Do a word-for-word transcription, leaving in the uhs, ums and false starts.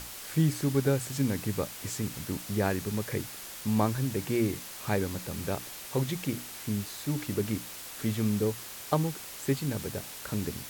ꯐꯤ ꯁꯨꯕꯗ ꯁꯤꯖꯤꯟꯅꯈꯤꯕ ꯏꯁꯤꯡ ꯑꯗꯨ ꯌꯥꯔꯤꯕꯃꯈꯩ ꯃꯥꯡꯍꯟꯗꯒꯦ ꯍꯥꯏꯕ ꯃꯇꯝꯗ ꯍꯧꯖꯤꯛꯀꯤ ꯐꯤ ꯁꯨꯈꯤꯕꯒꯤ ꯐꯤꯖꯨꯝꯗꯣ ꯑꯃꯨꯛ ꯁꯤꯖꯤꯟꯅꯕꯗ ꯈꯪꯒꯅꯤ꯫